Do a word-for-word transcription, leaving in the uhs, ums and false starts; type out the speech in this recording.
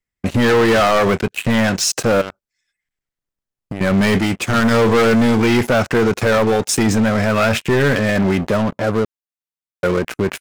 Here we are with a chance to, you know, maybe turn over a new leaf after the terrible season that we had last year, and we don't ever, which which